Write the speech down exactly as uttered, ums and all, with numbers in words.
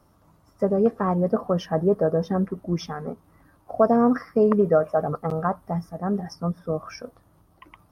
صدای فریاد خوشحالی داداشم تو گوشمه. خودمم خیلی داد زدم و انقدر دست زدم دستام سرخ شد.